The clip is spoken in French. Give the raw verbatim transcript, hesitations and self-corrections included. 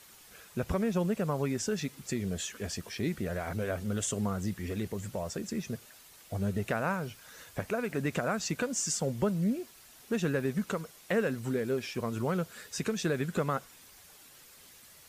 La première journée qu'elle m'a envoyé ça, je me suis assez couché, puis elle, elle me, me l'a sûrement dit, puis je ne l'ai pas vu passer. Je me, on a un décalage. Fait que là, avec le décalage, c'est comme si son bonne nuit, là, je l'avais vu comme elle, elle voulait. Là, je suis rendu loin. Là. C'est comme si je l'avais vu comment